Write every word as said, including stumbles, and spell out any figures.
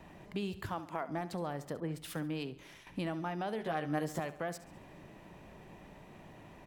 be compartmentalized, at least for me. You know, my mother died of metastatic breast